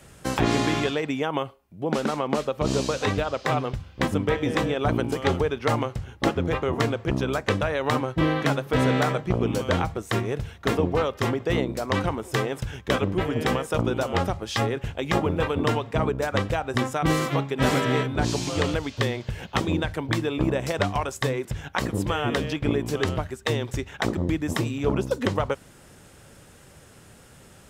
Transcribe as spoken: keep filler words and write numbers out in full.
I can be your lady, I'm a woman, I'm a motherfucker, but they got a problem. Put some babies in your life and take away the drama. Put the paper in the picture like a diorama. Gotta face a lot of people of the opposite, cause the world told me they ain't got no common sense. Gotta prove it to myself that I'm on top of shit. And you would never know a guy without a goddess inside of his fucking never getting. I can be on everything. I mean, I can be the leader, head of all the states. I can smile and jiggle it till his pocket's empty. I could be the C E O, just look at Robert.